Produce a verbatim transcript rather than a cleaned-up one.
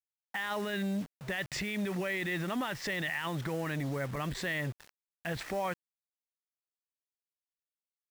Allen, that team the way it is, and I'm not saying that Allen's going anywhere, but I'm saying as far as